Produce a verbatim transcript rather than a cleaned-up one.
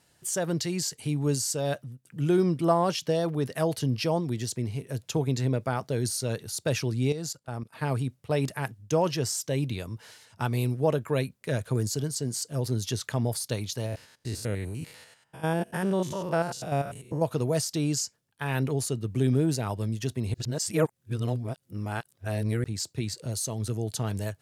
seventies, he was uh, loomed large there with Elton John. We've just been hi- uh, talking to him about those uh, special years, um, how he played at Dodger Stadium. I mean, what a great uh, coincidence, since Elton's just come off stage there. Uh, and also that uh, Rock of the Westies, and also the Blue Moose album. You've just been hearing and your piece, piece uh, songs of all time there.